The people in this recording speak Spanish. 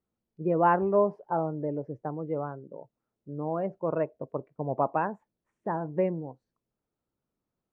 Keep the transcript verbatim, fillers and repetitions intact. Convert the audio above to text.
llevarlos a donde los estamos llevando. No es correcto porque como papás sabemos